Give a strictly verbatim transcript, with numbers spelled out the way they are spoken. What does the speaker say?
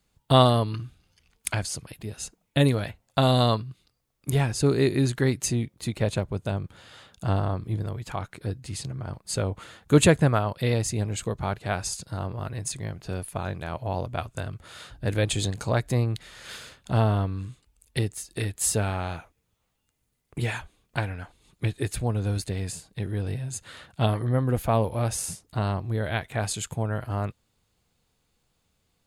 Um, I have some ideas. Anyway, um, yeah, so it is great to to catch up with them, um, even though we talk a decent amount. So go check them out, A I C underscore podcast um, on Instagram to find out all about them. Adventures in Collecting. Um, it's, it's uh, yeah, I don't know. It, it's one of those days. It really is. Um, remember to follow us. Um, we are at Caster's Corner on